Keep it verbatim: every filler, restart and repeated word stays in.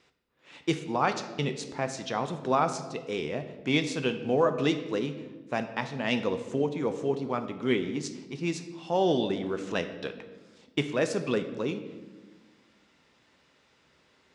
If light in its passage out of glass into air be incident more obliquely than at an angle of forty or forty-one degrees, it is wholly reflected. If less obliquely,